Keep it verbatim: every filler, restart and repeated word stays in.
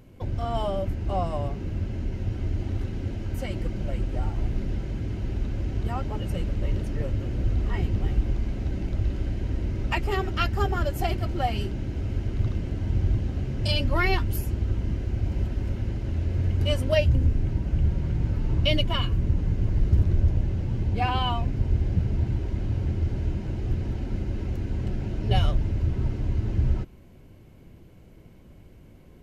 of uh take a play, y'all. Y'all go to Take a Play. That's real good. I ain't playing. I come I come out of Take a Play, and Gramps is waiting in the car. Y'all, no.